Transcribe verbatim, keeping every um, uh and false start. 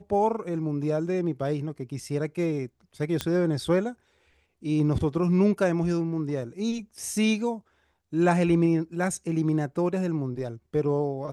por el mundial de mi país, ¿no? Que quisiera que, o sea, que yo soy de Venezuela y nosotros nunca hemos ido a un mundial. Y sigo las, elimin- las eliminatorias del mundial, pero